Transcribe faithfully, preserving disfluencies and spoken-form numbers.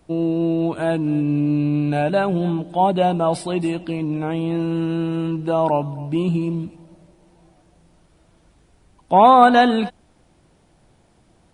أن لهم قدم صدق عند ربهم. قال